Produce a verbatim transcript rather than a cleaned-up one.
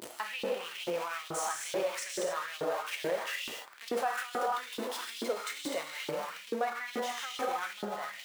If I thought you might